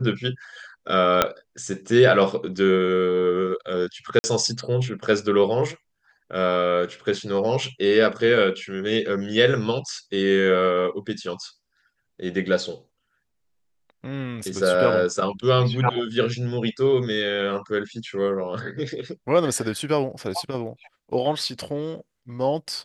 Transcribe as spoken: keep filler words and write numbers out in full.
depuis. Euh, c'était alors de, euh, tu presses un citron, tu presses de l'orange, euh, tu presses une orange et après euh, tu mets euh, miel, menthe et euh, eau pétillante et des glaçons. Hmm, ça Et doit être super bon. ça, ça a un peu un goût de Virgin Morito, mais euh, un peu healthy, tu vois. Genre. Ouais, non, mais ça doit être super bon. Ça doit être super bon. Orange, citron, menthe